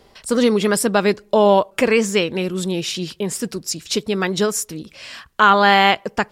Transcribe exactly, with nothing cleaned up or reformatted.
Samozřejmě můžeme se bavit o krizi nejrůznějších institucí, včetně manželství, ale tak